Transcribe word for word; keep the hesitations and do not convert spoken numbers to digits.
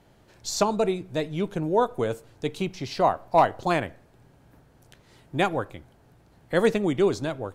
Somebody that you can work with that keeps you sharp. All right, planning. Networking. Everything we do is networking.